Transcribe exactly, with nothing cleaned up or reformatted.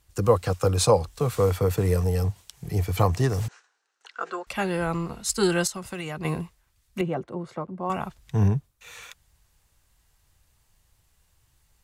jättebra katalysator för, för föreningen inför framtiden. Ja, då kan ju en styrelse och förening bli helt oslagbara. Mm.